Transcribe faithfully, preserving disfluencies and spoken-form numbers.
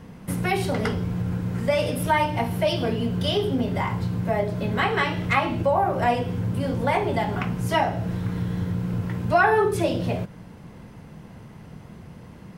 Especially, they, it's like a favor, you gave me that, but in my mind, I borrow, I, you lend me that money. So, borrow taken.